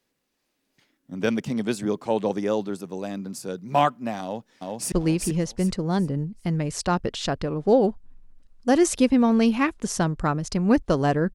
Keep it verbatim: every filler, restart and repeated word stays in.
And then the king of Israel called all the elders of the land and said, "Mark now." I believe he has been to London and may stop at Châtellerault. Let us give him only half the sum promised him with the letter,